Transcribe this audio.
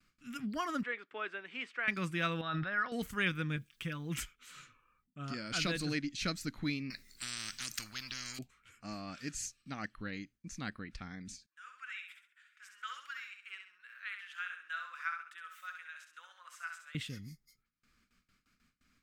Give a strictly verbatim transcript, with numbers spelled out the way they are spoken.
one of them drinks poison. He strangles the other one. They're all three of them are killed. Uh, yeah, shoves the just... lady, shoves the queen uh, out the window. Uh, it's not great. It's not great times. Nobody, does nobody in ancient China know how to do a fucking normal assassination?